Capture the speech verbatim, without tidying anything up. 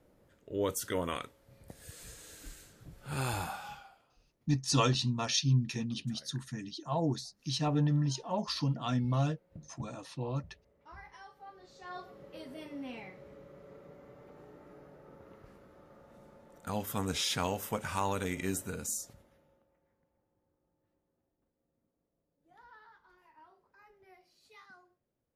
What's going on? Mit solchen Maschinen kenne ich mich zufällig aus. Ich habe nämlich auch schon einmal, fuhr er fort, Our elf on the shelf is in there. Elf on the Shelf? What holiday is this?